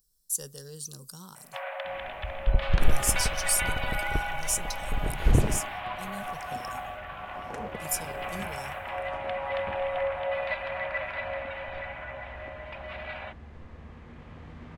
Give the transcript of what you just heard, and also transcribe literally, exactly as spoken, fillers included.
said there is no God. And I said, so just sit and listen to him. And he says, I never heard him. And so, anyway,